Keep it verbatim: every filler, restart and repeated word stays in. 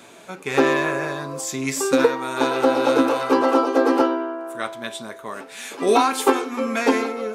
Again, C seven. Forgot to mention that chord. Watch from the maze.